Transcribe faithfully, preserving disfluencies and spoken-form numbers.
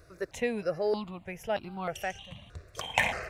Of the two, the hold would be slightly more effective.